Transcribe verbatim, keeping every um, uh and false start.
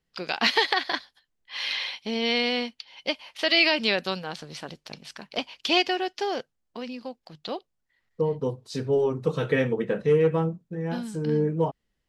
僕が。えー、え、それ以外にはどんな遊びされてたんですか？え、軽泥と鬼ごっこと、と、ドッジボールとかくれんぼみたいな定番のやつうんうん。の